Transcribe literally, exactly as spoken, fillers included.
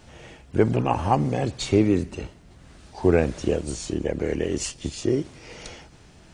Ve buna Hammer çevirdi. Kurent yazısıyla böyle eski şey.